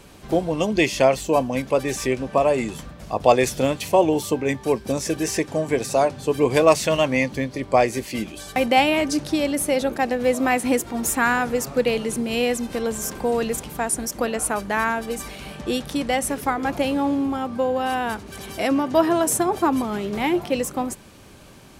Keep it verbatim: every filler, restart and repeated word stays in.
Como não deixar sua mãe padecer no paraíso. A palestrante falou sobre a importância de se conversar sobre o relacionamento entre pais e filhos. A ideia é de que eles sejam cada vez mais responsáveis por eles mesmos, pelas escolhas, que façam escolhas saudáveis e que dessa forma tenham uma boa, uma boa relação com a mãe, né? Que eles